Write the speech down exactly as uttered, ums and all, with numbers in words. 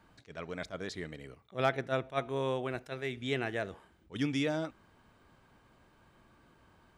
¿Qué tal? Buenas tardes y bienvenido. Hola, ¿qué tal, Paco? Buenas tardes y bien hallado. Hoy un día